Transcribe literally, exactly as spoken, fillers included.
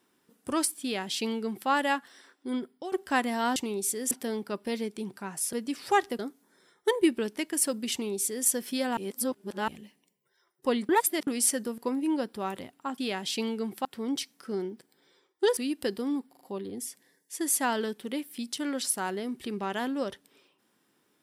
Prostia și îngânfarea în oricare așnuise să încăpere din casă. Vedi foarte că în bibliotecă se obișnuise să fie la zobădale. Politula lui se dovede convingătoare, atia și îngânfa atunci când îl sui pe domnul Collins să se alăture fiicelor sale în plimbarea lor.